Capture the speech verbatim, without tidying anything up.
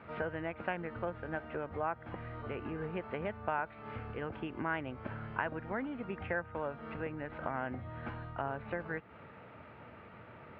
So the next time you're close enough to a block that you hit the hitbox, it'll keep mining. I would warn you to be careful of doing this on uh, servers